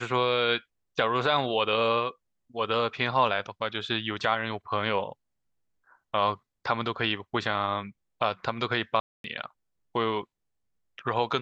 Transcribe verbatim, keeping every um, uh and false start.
是说，假如是按我的我的偏好来的话，就是有家人有朋友，呃，他们都可以互相啊、他们都可以帮你啊，会有，然后更